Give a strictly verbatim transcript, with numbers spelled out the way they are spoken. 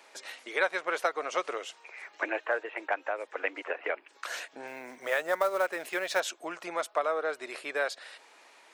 Y gracias por estar con nosotros. Buenas tardes, encantado por la invitación. Mm, me han llamado la atención esas últimas palabras dirigidas